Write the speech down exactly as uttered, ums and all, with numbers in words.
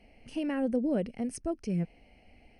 came out of the wood and spoke to him.